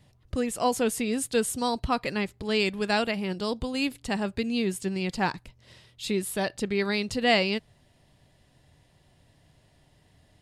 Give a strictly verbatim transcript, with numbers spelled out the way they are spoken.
Police also seized a small pocket knife blade without a handle believed to have been used in the attack. She's set to be arraigned today